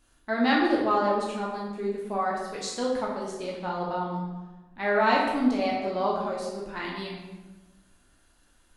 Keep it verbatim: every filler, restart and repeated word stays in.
I remember that while I was travelling through the forests which still cover the state of Alabama, I arrived one day at the log house of a pioneer.